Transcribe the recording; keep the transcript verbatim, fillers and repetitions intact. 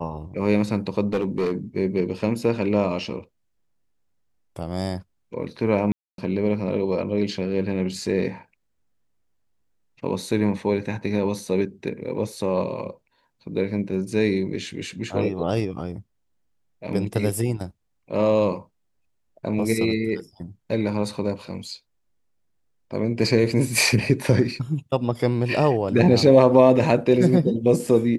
اه. لو هي مثلا تقدر ب... ب... ب... بخمسة خليها عشرة. تمام. فقلت له يا عم خلي بالك، أنا راجل أنا راجل شغال هنا مش سايح. فبص لي من فوق لتحت كده، بصة بت بصة. خد بالك أنت إزاي، مش مش مش ولا ايوه بق. ايوه ايوه. قام بنت جاي. لذينه. آه. قام بص بنت جاي. لذينه. قال لي خلاص خدها بخمسة. طب أنت شايفني إزاي طيب؟ طب ما كمل الاول ده يا إحنا عم. شبه بعض حتى لازمة البصة دي.